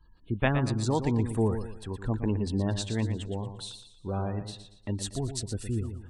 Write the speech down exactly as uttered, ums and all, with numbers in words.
He bounds exultingly forth to accompany his master in his walks, rides, and sports of the field.